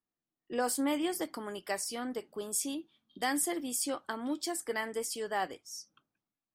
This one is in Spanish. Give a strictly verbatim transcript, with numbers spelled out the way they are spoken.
Los medios de comunicación de Quincy dan servicio a muchas grandes ciudades.